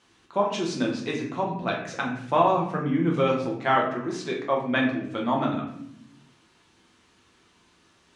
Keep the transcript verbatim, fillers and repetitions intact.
Consciousness is a complex and far from universal characteristic of mental phenomena.